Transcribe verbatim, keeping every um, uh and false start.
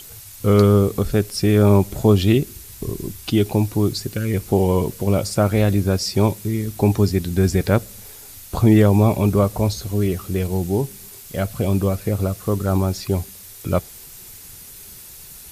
Euh, en fait, c'est un projet euh, qui est composé, c'est-à-dire pour, pour la, sa réalisation est composé de deux étapes. Premièrement, on doit construire les robots et après on doit faire la programmation. La